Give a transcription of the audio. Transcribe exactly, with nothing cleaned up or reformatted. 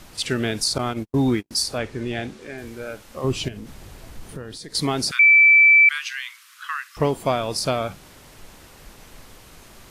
instruments on buoys, like in the, in the ocean, for six months, measuring current profiles. Uh,